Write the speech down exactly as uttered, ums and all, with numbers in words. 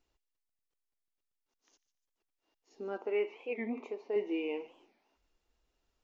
смотреть фильм часодеи